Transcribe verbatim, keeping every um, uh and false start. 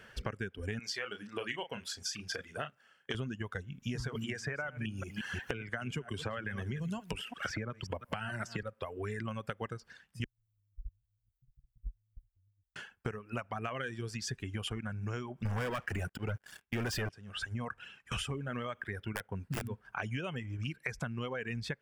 es parte de tu herencia, lo, lo digo con sinceridad, es donde yo caí, y ese, y ese era mi, el gancho que usaba el enemigo. No, pues así era tu papá, así era tu abuelo, ¿no te acuerdas? Yo, pero la palabra de Dios dice que yo soy una nuevo, nueva criatura. Yo le decía al Señor, Señor, yo soy una nueva criatura contigo. Ayúdame a vivir esta nueva herencia